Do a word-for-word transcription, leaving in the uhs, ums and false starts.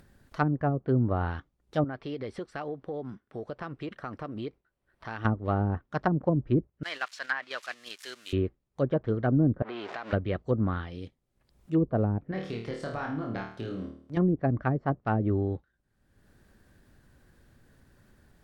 ท่านกล่าวเติมว่าเจ้าหน้าที่ได้ศึกษาอบรมผู้กระทำผิดข้างทำมิตรถ้าหากว่ากระทำความผิดในลักษณะเดียวกันนี้เติมอีกก็จะถูกดำเนินคดีตามระเบียบกฎหมายอยู่ตลาดในเขตเทศบาลเมืองดักจึงยังมีการขายสัตว์ป่าอยู่